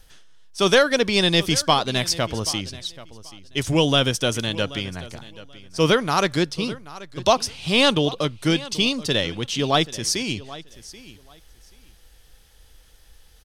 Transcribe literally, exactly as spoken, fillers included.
So they're going to be in an iffy spot the next couple of seasons if Will Levis doesn't end up being that guy. So they're not a good team. The Bucs handled a good team today, which you like to see.